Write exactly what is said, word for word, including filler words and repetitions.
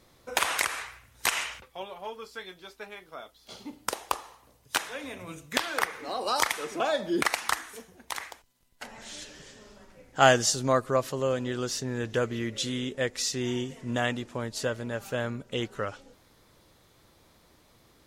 Hold, hold the singing, just the hand claps. The singing was good. I like the singing. Hi, this is Mark Ruffalo, and you're listening to W G X C ninety point seven F M, Acra.